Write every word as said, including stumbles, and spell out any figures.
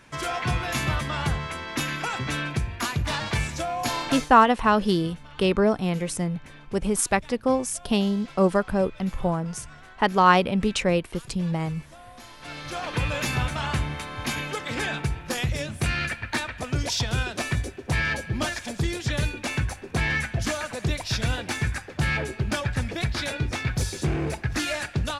He thought of how he, Gabriel Anderson, with his spectacles, cane, overcoat, and poems, had lied and betrayed fifteen men.